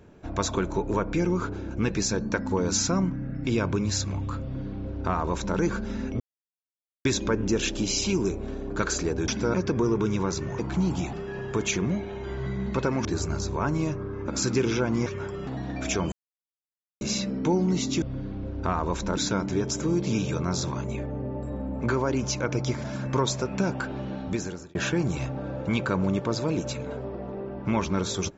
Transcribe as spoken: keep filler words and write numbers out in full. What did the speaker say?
поскольку, во-первых, написать такое сам я бы не смог, а во-вторых, без поддержки силы, как следует, что это было бы невозможно. Книги. Почему? Потому что из названия содержание, в чем полностью, а во-вторых, соответствует ее названию. Говорить о таких просто так, без разрешения, никому не позволительно. Можно рассуждать.